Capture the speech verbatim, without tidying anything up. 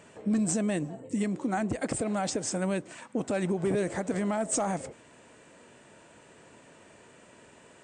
من زمان، يمكن عندي أكثر من عشر سنوات أطالب بذلك حتى في معهد الصحافة.